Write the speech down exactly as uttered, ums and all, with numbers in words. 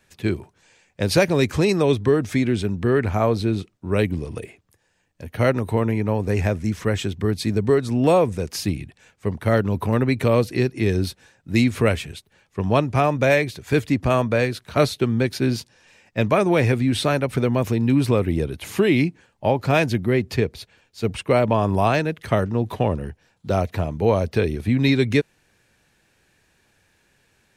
too. And secondly, clean those bird feeders and bird houses regularly. At Cardinal Corner, you know, they have the freshest bird seed. The birds love that seed from Cardinal Corner because it is the freshest. From one-pound bags to fifty-pound bags, custom mixes. And by the way, have you signed up for their monthly newsletter yet? It's free, all kinds of great tips. Subscribe online at cardinal corner dot com. Boy, I tell you, if you need a gift,